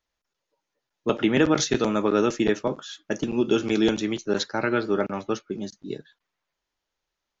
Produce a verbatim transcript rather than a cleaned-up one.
La primera versió del navegador Firefox ha tingut dos milions i mig de descàrregues durant els dos primers dies.